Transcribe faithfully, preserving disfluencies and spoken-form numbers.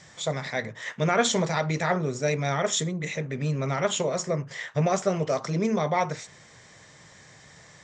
مش انا حاجه، ما نعرفش هما تع- بيتعاملوا ازاي، ما نعرفش مين بيحب مين، ما نعرفش هو اصلا هم اصلا متأقلمين مع بعض